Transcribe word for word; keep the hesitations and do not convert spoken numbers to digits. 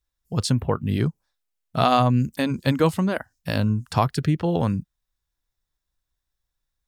what's important to you, um, and, and go from there and talk to people and